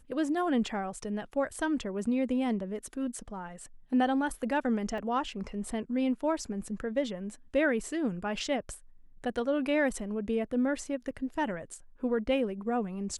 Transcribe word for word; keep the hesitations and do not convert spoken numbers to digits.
It was known in Charleston that Fort Sumter was near the end of its food supplies, and that unless the government at Washington sent reinforcements and provisions, very soon by ships, that the little garrison would be at the mercy of the Confederates, who were daily growing in strength.